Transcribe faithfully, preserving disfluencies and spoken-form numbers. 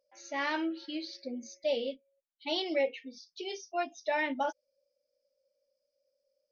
Sam Houston State, Heinrich was two sports stars in basketball.